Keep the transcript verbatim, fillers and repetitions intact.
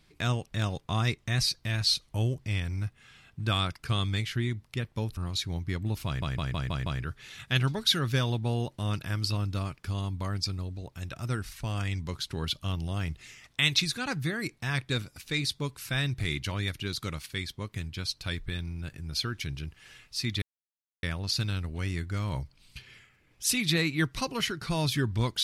L L I S S O N dot com. Make sure you get both, or else you won't be able to find, find, find, find her. And her books are available on Amazon dot com, Barnes and Noble, and other fine bookstores online. And she's got a very active Facebook fan page. All you have to do is go to Facebook and just type in in the search engine C J Allison, and away you go. C J, your publisher calls your books